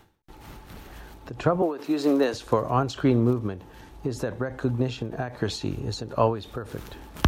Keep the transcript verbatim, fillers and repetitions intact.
The trouble with using this for on-screen movement is that recognition accuracy isn't always perfect.